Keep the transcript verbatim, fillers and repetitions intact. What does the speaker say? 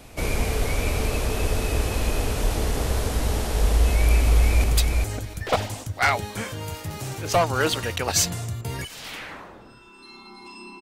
Wow. This armor is ridiculous.